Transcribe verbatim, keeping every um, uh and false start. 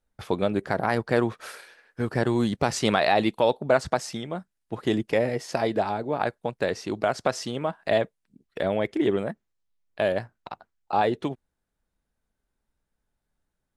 afogando e cara, ah, eu quero, eu quero ir pra cima. Aí ele coloca o braço pra cima porque ele quer sair da água. Aí acontece, o braço pra cima é é um equilíbrio, né? É. Aí tu